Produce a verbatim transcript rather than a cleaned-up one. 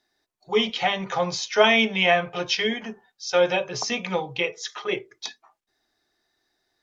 We can constrain the amplitude so that the signal gets clipped.